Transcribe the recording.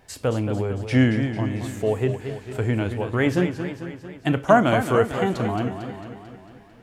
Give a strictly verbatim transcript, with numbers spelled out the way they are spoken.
spelling the word Jew on his forehead for who knows what reason, and a promo for a pantomime